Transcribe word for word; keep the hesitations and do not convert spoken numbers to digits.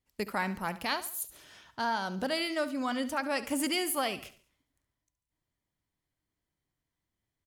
the crime podcasts. Um, but I didn't know if you wanted to talk about it because it is like,